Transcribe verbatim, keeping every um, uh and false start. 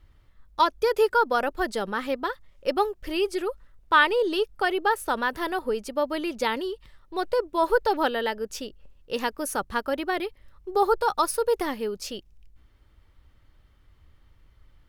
ଅତ୍ୟଧିକ ବରଫ ଜମା ହେବା ଏବଂ ଫ୍ରିଜ୍‌ରୁ ପାଣି ଲିକ୍ କରିବା ସମାଧାନ ହୋଇଯିବ ବୋଲି ଜାଣି ମୋତେ ବହୁତ ଭଲ ଲାଗୁଛି, ଏହାକୁ ସଫା କରିବାରେ ବହୁତ ଅସୁବିଧା ହେଉଛି।